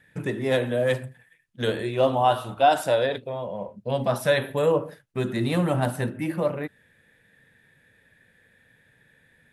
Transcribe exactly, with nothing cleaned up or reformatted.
Tenía una vez, lo- íbamos a su casa a ver cómo, cómo pasar el juego, pero tenía unos acertijos re